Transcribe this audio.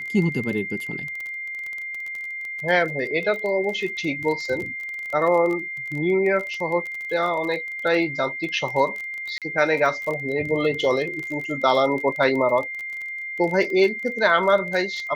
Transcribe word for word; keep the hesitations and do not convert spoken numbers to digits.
কি হতে পারে এর পেছনে? হ্যাঁ ভাই, এটা তো অবশ্যই ঠিক বলছেন। কারণ নিউ ইয়র্ক শহরটা অনেকটাই যান্ত্রিক শহর, সেখানে গাছপালা নেই বললেই চলে, উঁচু উঁচু দালান কোঠা ইমারত। তো ভাই এর ক্ষেত্রে আমার ভাই